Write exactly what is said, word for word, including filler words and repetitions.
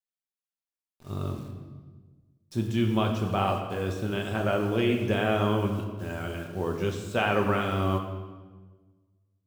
um, to do much about this, and had I laid down uh, or just sat around